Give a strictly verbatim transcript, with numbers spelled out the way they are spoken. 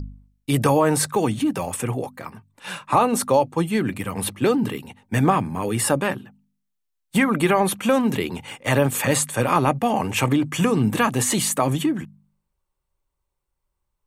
Idag är en skojig dag för Håkan. Han ska på julgransplundring med mamma och Isabelle. Julgransplundring är en fest för alla barn som vill plundra det sista av jul.